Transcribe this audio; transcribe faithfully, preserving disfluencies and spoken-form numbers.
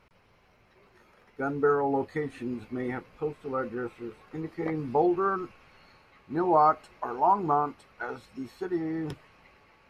Gun barrel locations may have postal addresses indicating Boulder, Niwot, or Longmont as the city